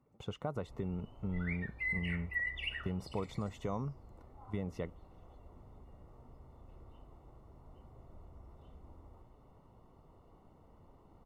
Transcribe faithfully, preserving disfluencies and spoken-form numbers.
przeszkadzać tym, tym społecznościom, więc jak